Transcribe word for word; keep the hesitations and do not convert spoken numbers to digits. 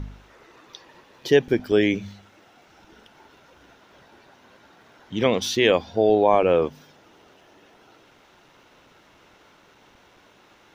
typically you don't see a whole lot of